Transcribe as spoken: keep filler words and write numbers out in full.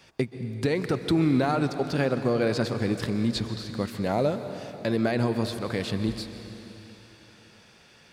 Ik denk dat toen na dit optreden dat ik wel realiseerde van oké, okay, dit ging niet zo goed als die kwartfinale. En in mijn hoofd was het van oké, okay, als je niet